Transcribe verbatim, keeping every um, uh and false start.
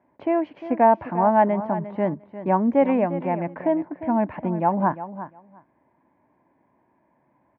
최우식 씨가 방황하는 청춘, 영재를 연기하며 큰 호평을 받은 영화.